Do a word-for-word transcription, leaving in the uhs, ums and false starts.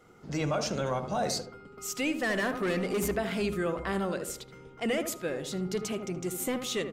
the emotion in the right place. Steve Van Apperen is a behavioural analyst, an expert in detecting deception.